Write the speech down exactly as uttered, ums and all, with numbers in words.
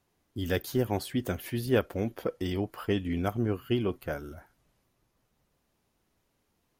Il acquiert ensuite un fusil à pompe et auprès d'une armurerie locale.